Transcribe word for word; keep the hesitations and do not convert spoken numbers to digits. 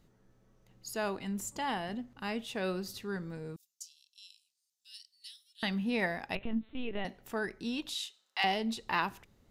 So instead, I chose to remove D E. But now that I'm here, I can see that for each edge after